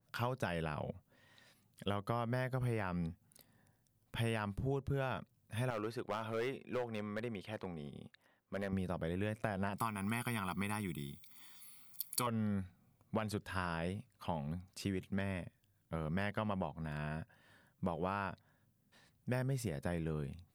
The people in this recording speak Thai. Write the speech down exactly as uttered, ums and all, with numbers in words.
เข้าใจเราแล้วก็แม่ก็พยายามพยายามพูดเพื่อให้เรารู้สึกว่าเฮ้ยโลกนี้มันไม่ได้มีแค่ตรงนี้มันยังมีต่อไปเรื่อยๆแต่ณตอนนั้นแม่ก็ยังรับไม่ได้อยู่ดีจนวันสุดท้ายของชีวิตแม่เออแม่ก็มาบอกนะบอกว่าแม่ไม่เสียใจเลย